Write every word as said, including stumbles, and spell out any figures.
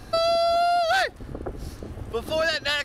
Before that